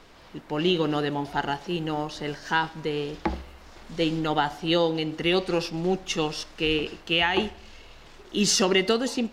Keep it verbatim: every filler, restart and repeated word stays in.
el polígono de Monfarracinos, el hub de, de innovación, entre otros muchos que, que hay. Y sobre todo es importante